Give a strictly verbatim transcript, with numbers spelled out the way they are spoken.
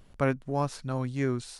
but it was no use.